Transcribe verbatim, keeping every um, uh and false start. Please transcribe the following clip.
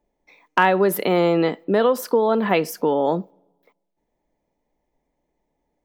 I was in middle school and high school.